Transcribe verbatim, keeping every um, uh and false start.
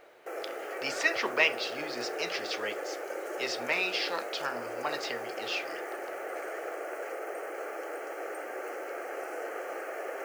The central banks uses interest rates, its main short-term monetary instrument.